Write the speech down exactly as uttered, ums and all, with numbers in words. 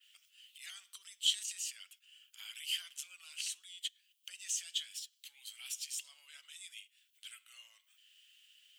Jan Kuric šesťdesiat a Richard Zelenáš Sulíč päťdesiatšesť plus Rastislavovia meniny. Drgon.